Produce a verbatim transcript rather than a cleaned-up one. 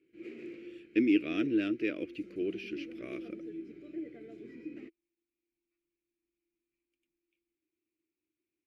Im Iran lernte er auch die kurdische Sprache.